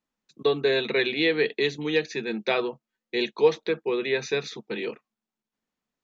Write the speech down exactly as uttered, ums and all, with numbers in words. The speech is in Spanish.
Donde el relieve es muy accidentado, el coste podría ser superior.